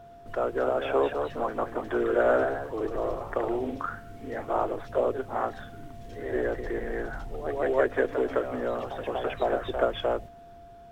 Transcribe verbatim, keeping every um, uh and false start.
Tárgyalások, majd napon dől el, hogy a tagunk milyen választ ad, hát é er té-nél vagy kell folytatni a sportos pályafutását.